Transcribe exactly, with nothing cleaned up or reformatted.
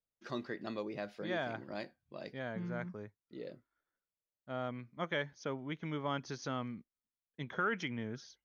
concrete number we have for anything, yeah. right? Like, yeah, exactly. Yeah. Um, okay, so we can move on to some encouraging news.